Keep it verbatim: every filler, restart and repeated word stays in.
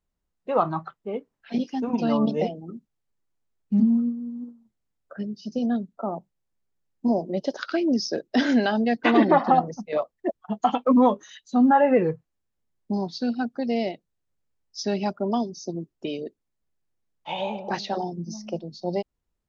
ではなくて、海岸海の沿いみたい上。な、うーん、感じでなんか、もうめっちゃ高いんです。何百万もするんですよ。もう、そんなレベル。もう数泊で数百万するっていうへ場所なんですけえ。ど、それ